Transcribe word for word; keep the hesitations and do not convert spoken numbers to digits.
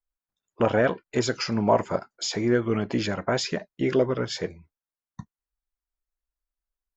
L'arrel és axonomorfa, seguida d'una tija herbàcia i glabrescent.